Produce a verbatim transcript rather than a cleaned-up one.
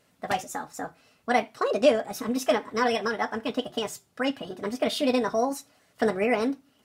device itself. So what I plan to do is I'm just going to, now that I got it mounted up, I'm going to take a can of spray paint and I'm just going to shoot it in the holes from the rear end.